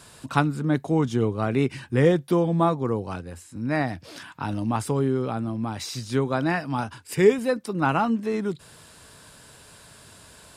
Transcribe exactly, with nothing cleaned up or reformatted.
缶詰工場があり、冷凍マグロがですね、あのまあそういうあのまあ市場がね、まあ整然と並んでいる。